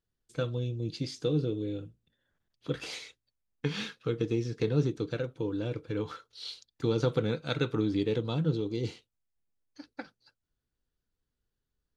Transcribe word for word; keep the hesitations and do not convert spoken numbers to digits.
Está muy, muy chistoso, weón. Porque, porque te dices que no, si toca repoblar, pero tú vas a poner a reproducir hermanos o qué.